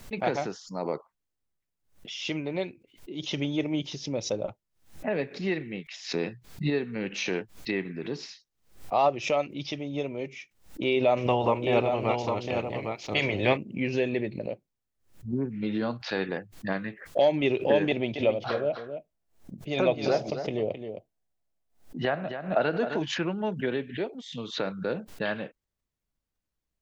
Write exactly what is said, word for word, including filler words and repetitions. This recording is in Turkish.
kasasına bak. Şimdinin iki bin yirmi ikisi mesela. Evet, yirmi ikisi, yirmi üçü diyebiliriz. Abi şu an iki bin yirmi üç ilanda olan bir araba ben sana söyleyeyim. bir milyon yüz elli bin lira. bir milyon T L. Yani on bir on bir bin kilometrede bir nokta sıfır Clio. Yani, yani aradaki uçurumu görebiliyor musun sen de? Yani